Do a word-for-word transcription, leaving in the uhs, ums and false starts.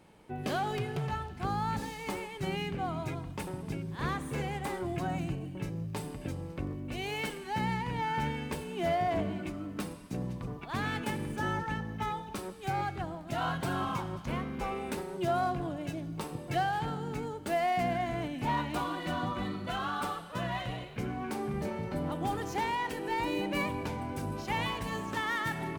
Though you don't call anymore, I sit and wait in vain. Well, I guess I rap on your door, your door. Tap on your window pane, tap on your window pane. I wanna tell you, baby, change is not